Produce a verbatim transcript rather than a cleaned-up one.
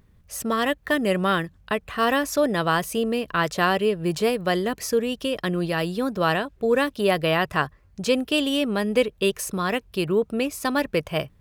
स्मारक का निर्माण अठारह सौ नवासी में आचार्य विजय वल्लभसुरी के अनुयायियों द्वारा पूरा किया गया था, जिनके लिए मंदिर एक स्मारक के रूप में समर्पित है।